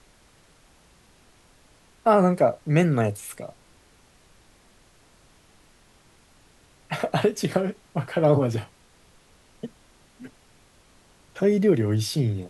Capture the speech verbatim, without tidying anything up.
あ、なんか、麺のやつっすか？あれ違うわからんわ、じゃあ。タイ料理美味しいんや。